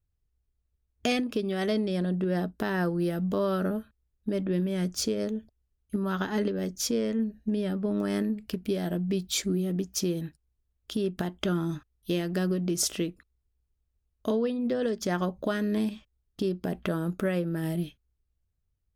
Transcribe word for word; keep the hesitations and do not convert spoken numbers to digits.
En kinywale nino dwe apar wiye aboro me dwe me acel i mwaka alip acel mia abongwen ki pyera abic wiye abicel ki Patong i Agago District. Owiny dolo ocako kwane ki Patong Primary.